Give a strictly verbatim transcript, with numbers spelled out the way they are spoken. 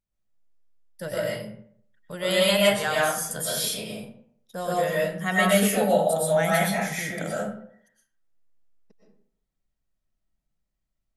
对，我觉得应该主要是这些，所以我觉得还没去过欧洲，蛮想去的。